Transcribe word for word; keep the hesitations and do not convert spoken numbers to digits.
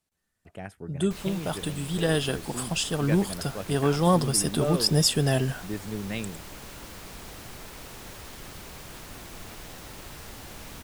Deux ponts partent du village pour franchir l'Ourthe et rejoindre cette route nationale.